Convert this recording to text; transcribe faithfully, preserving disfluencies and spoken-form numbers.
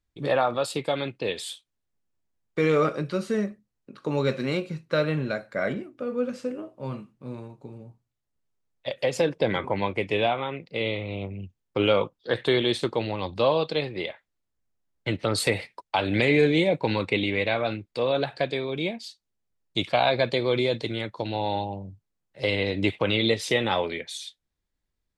Era básicamente eso. Pero entonces, como que tenía que estar en la calle para poder hacerlo, o, n- o como... E- Es el tema, o- como que te daban, eh, lo, esto yo lo hice como unos dos o tres días. Entonces, al mediodía como que liberaban todas las categorías y cada categoría tenía como eh, disponibles cien audios.